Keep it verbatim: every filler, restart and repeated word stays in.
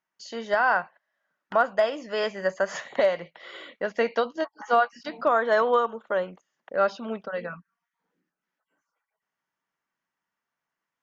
já umas dez vezes essa série. Eu sei todos os episódios de cor, já. Eu amo Friends. Eu acho muito legal.